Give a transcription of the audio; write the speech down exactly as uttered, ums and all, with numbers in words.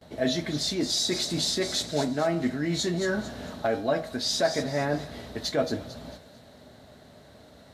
As you can see, it's sixty-six point nine degrees in here. I like the second hand. It's got the